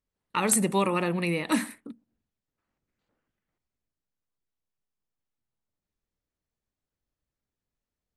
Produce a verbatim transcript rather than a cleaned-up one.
A ver si te puedo robar alguna idea.